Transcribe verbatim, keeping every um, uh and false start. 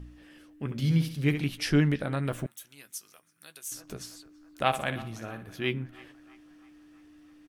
und die nicht wirklich schön miteinander funktionieren zusammen. Das, das darf eigentlich nicht sein. Deswegen